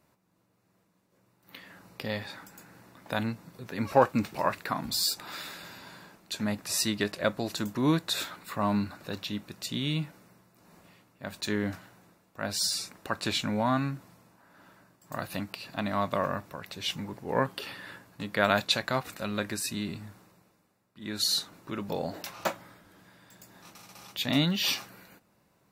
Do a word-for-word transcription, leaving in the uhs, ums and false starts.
Okay, then the important part comes. To make the Seagate able to boot from the G P T, you have to press partition one, or I think any other partition would work. You gotta check off the legacy BIOS bootable change.